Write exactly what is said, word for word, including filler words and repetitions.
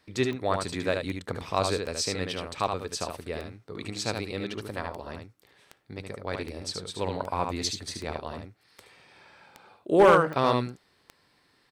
you didn't want to do that, you'd composite that same image on top of itself again. But we can just have the image with an outline. Make it white again so it's a little more obvious. You can see the outline. Or um,